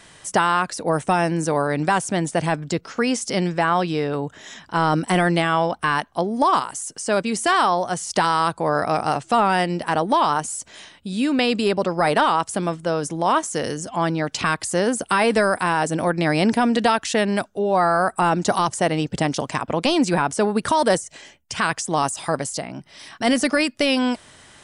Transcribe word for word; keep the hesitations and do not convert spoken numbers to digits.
stocks or funds or investments that have decreased in value um, and are now at a loss. So if you sell a stock or a, a fund at a loss, you may be able to write off some of those losses on your taxes, either as an ordinary income deduction or um, to offset any potential capital gains you have. So we call this tax loss harvesting. And it's a great thing